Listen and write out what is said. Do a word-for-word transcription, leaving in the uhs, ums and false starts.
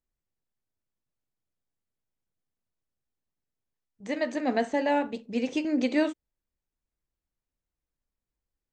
Değil mi, değil mi? Mesela bir, bir iki gün gidiyorsun.